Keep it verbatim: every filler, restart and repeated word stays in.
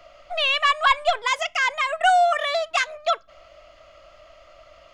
นี่มันวันหยุดราชการนะรู้หรือยังหยุด